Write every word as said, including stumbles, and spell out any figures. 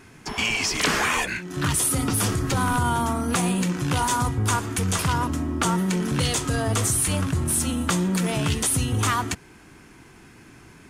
Easy to win. I sense a ball, ain't ball, pop the top off the liberty city. Crazy how